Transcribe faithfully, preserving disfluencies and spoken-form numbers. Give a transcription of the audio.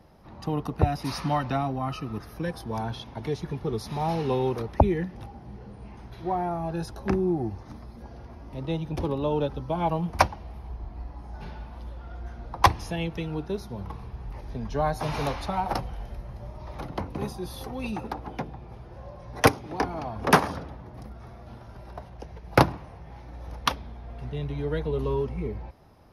Total capacity smart dial washer with flex wash. I guess you can put a small load up here. Wow, that's cool. And then you can put a load at the bottom. Same thing with this one. You can dry something up top. This is sweet. Wow. And then do your regular load here.